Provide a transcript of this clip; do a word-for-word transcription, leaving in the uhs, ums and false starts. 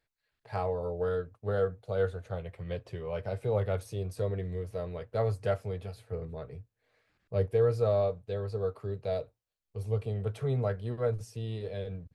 power or where where players are trying to commit to. Like I feel like I've seen so many moves that I'm like, that was definitely just for the money. Like there was a there was a recruit that was looking between like U N C and